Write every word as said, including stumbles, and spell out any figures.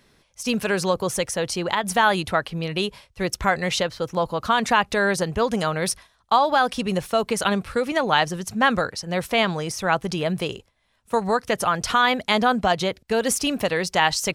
Steamfitters Local six oh two adds value to our community through its partnerships with local contractors and building owners, all while keeping the focus on improving the lives of its members and their families throughout the D M V. For work that's on time and on budget, go to steamfitters dash six